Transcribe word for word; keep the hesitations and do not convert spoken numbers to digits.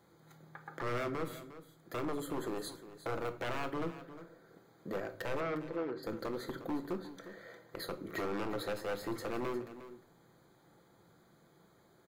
podemos, tenemos dos soluciones: o repararlo de acá adentro donde están todos los circuitos. Eso yo no lo sé hacer sinceramente.